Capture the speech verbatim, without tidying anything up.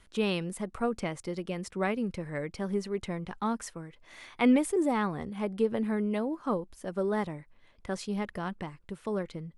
James had protested against writing to her till his return to Oxford, and Missus Allen had given her no hopes of a letter till she had got back to Fullerton.